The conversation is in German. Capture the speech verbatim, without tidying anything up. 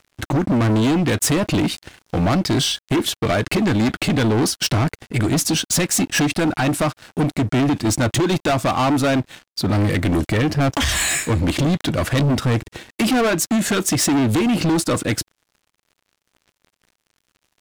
mit guten Manieren, der zärtlich, romantisch, hilfsbereit, kinderlieb, kinderlos, stark, egoistisch, sexy, schüchtern, einfach und gebildet ist. Natürlich darf er arm sein, solange er genug Geld hat und mich liebt und auf Händen trägt. Ich habe als Ü vierzig Single wenig Lust auf Ex